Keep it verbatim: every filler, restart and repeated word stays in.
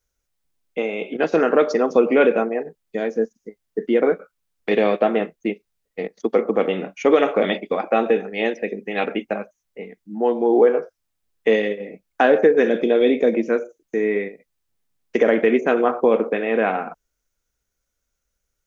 Eh, y no solo en rock, sino en folclore también, que a veces eh, se pierde, pero también, sí, eh, súper, súper lindo. Yo conozco de México bastante también, sé que tiene artistas eh, muy, muy buenos. Eh, a veces en Latinoamérica quizás se se caracterizan más por tener a